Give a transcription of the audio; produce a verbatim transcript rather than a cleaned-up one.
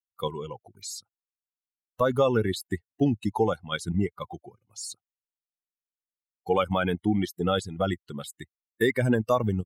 seikkailuelokuvissa. Tai galleristi punkki-kolehmaisen miekkakokoelmassa. Kolehmainen tunnisti naisen välittömästi, eikä hänen tarvinnut